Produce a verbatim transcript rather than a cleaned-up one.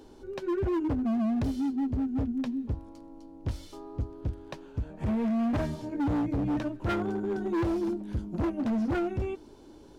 And I hear crying when it's raining.